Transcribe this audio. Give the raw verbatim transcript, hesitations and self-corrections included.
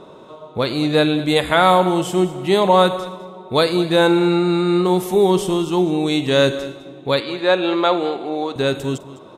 وإذا البحار سجرت وإذا النفوس زوجت وإذا الموءودة